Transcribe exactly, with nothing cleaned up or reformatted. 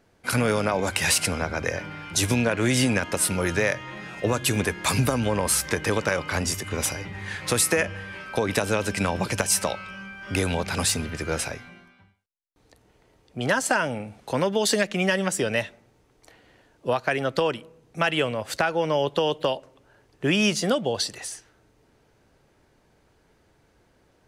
かのようなお化け屋敷の中で自分が類似になったつもりでお化け夢でバンバン物を吸って手応えを感じてください。そしてこういたずら好きなお化けたちとゲームを楽しんでみてください。皆さんこの帽子が気になりますよね。お分かりの通りマリオの双子の弟ルイージの帽子です。